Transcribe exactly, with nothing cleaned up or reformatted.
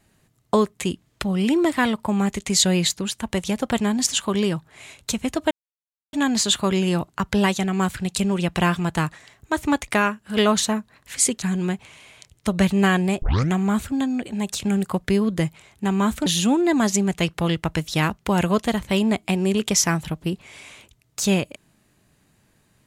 ότι πολύ μεγάλο κομμάτι της ζωής τους τα παιδιά το περνάνε στο σχολείο. Και δεν το περνάνε στο σχολείο απλά για να μάθουν καινούρια πράγματα, μαθηματικά, γλώσσα, φυσικά κάνουμε. Το περνάνε να μάθουν να, να κοινωνικοποιούνται, να μάθουν να ζουν μαζί με τα υπόλοιπα παιδιά που αργότερα θα είναι ενήλικες άνθρωποι και